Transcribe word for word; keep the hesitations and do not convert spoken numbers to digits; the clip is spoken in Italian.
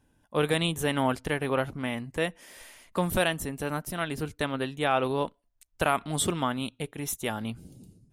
Organizza inoltre regolarmente conferenze internazionali sul tema del dialogo tra musulmani e cristiani.